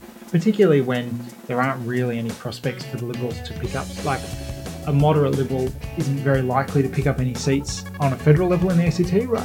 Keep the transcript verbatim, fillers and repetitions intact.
particularly when there aren't really any prospects for the Liberals to pick up. Like, a moderate Liberal isn't very likely to pick up any seats on a federal level in the A C T, right?